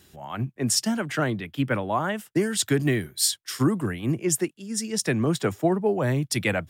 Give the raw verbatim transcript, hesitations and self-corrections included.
on. Instead of trying to keep it alive, there's good news. TruGreen is the easiest and most affordable way to get a